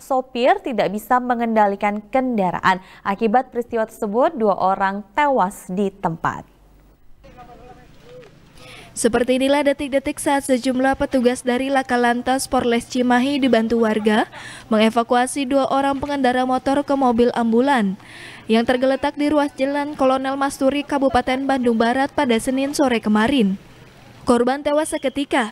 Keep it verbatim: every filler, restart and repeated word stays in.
sopir tidak bisa mengendalikan kendaraan. Akibat peristiwa tersebut, dua orang tewas di tempat. Seperti inilah detik-detik saat sejumlah petugas dari Laka Lantas Polres Cimahi dibantu warga mengevakuasi dua orang pengendara motor ke mobil ambulan yang tergeletak di ruas Jalan Kolonel Masturi, Kabupaten Bandung Barat pada Senin sore kemarin. Korban tewas seketika.